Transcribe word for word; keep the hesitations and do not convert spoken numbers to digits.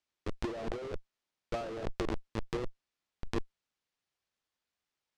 kugira ngo bayakurikize